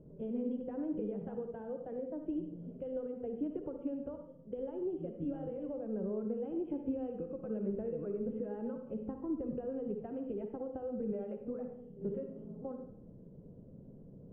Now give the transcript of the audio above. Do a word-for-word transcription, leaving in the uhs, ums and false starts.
en el dictamen que ya está votado. Tan es así que el noventa y siete por ciento de la iniciativa del gobernador, de la iniciativa del Grupo Parlamentario de Movimiento Ciudadano, está contemplado en el dictamen que ya está votado en primera lectura. Entonces, por